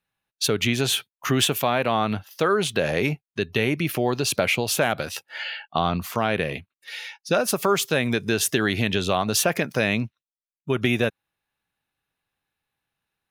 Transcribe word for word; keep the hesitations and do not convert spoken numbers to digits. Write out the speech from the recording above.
So Jesus crucified on Thursday, the day before the special Sabbath on Friday. So that's the first thing that this theory hinges on. The second thing would be that